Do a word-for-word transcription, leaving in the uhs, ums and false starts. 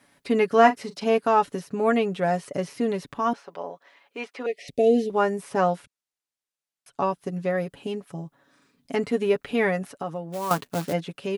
To neglect to take off this morning dress as soon as possible is to expose oneself, often very painful, and to the appearance of a want of education.